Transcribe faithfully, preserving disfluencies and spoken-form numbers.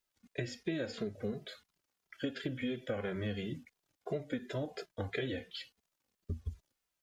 S P à son compte, rétribuée par la mairie, compétente en kayak.